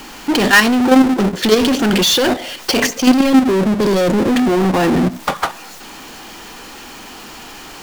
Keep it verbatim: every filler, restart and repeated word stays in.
die Reinigung und Pflege von Geschirr, Textilien, Bodenbelägen und Wohnräumen.